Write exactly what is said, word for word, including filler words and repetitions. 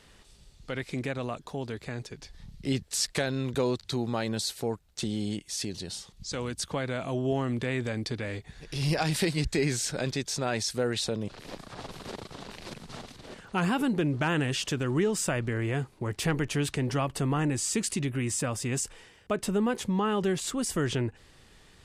But it can get a lot colder, can't it? It can go to minus forty Celsius. So it's quite a, a warm day then today. Yeah, I think it is, and it's nice, very sunny. I haven't been banished to the real Siberia, where temperatures can drop to minus sixty degrees Celsius, but to the much milder Swiss version.